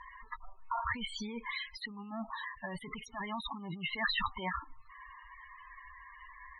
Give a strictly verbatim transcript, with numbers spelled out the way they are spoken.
apprécier ce moment, euh, cette expérience qu'on est venu faire sur Terre.